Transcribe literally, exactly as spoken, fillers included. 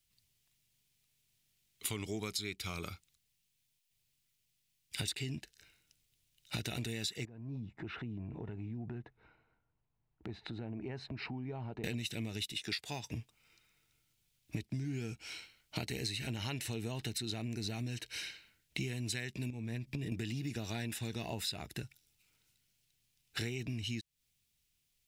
Von Robert Seethaler. Als Kind hatte Andreas Egger nie geschrien oder gejubelt. Bis zu seinem ersten Schuljahr hatte er nicht einmal richtig gesprochen. Mit Mühe hatte er sich eine Handvoll Wörter zusammengesammelt, die er in seltenen Momenten in beliebiger Reihenfolge aufsagte. Reden hieß